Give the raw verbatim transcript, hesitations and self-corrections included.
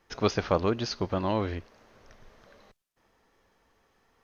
O que você falou? Desculpa, eu não ouvi.